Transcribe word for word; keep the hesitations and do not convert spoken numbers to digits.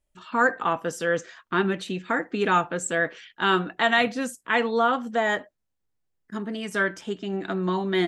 heart officers. I'm a chief heartbeat officer. Um, and I just, I love that companies are taking a moment